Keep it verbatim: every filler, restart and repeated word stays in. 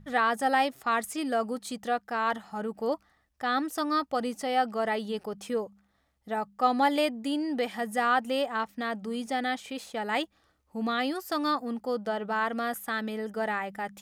राजालाई फारसी लघुचित्रकारहरूको कामसँग परिचय गराइएको थियो र कमलेद्दिन बेहजादले आफ्ना दुईजना शिष्यलाई हुमायूँसँग उनको दरबारमा सामेल गराएका थिए।